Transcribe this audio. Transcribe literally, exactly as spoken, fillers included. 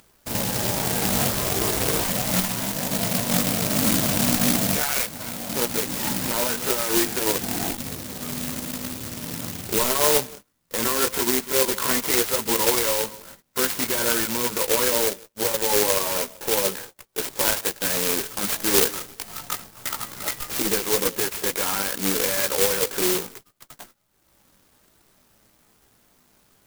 Well, in order to refill the crankcase up with oil, first you gotta remove the oil level uh, plug, this plastic thing, you unscrew it. See, there's a little dipstick on it, and you add oil to